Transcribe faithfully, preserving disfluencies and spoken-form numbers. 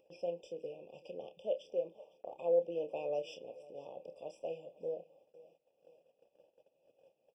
anything to them. I cannot touch them, or I will be in violation of law because they have more